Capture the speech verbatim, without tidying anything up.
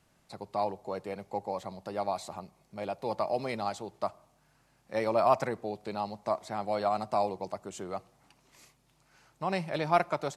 kun taulukko ei tiennyt kokoonsa, mutta Javassahan meillä tuota ominaisuutta ei ole attribuuttina, mutta sehän voidaan aina taulukolta kysyä. No niin, eli harkkatyössä